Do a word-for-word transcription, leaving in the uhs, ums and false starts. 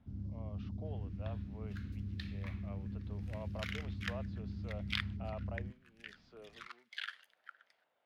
э, школы, да, вы видите э, вот эту э, проблему, ситуацию с, э, прав... с